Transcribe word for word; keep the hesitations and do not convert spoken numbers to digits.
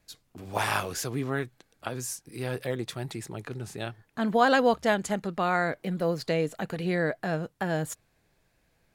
Wow. So we were, I was, yeah, early twenties, my goodness, yeah. And while I walked down Temple Bar in those days, I could hear a, a